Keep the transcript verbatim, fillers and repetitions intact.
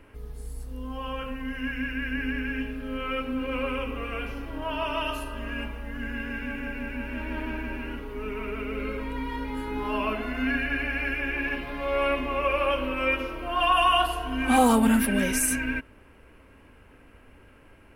Oh, what a voice.